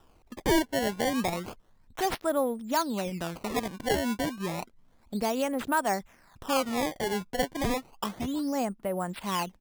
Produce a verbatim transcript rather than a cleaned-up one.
full of rainbows. Just little young rainbows that hadn't grown big yet. And Diana's mother told her it was just enough a hanging lamp they once had.